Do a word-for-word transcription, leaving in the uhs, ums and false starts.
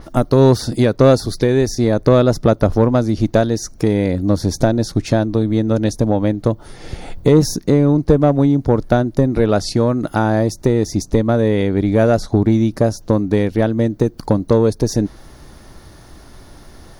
a todos y a todas ustedes y a todas las plataformas digitales que nos están escuchando y viendo en este momento. Es eh, un tema muy importante en relación a este sistema de brigadas jurídicas, donde realmente con todo este sentido